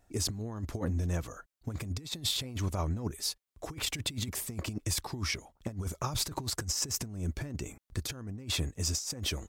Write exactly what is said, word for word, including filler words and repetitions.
is more important than ever. When conditions change without notice, quick strategic thinking is crucial. And with obstacles consistently impending, determination is essential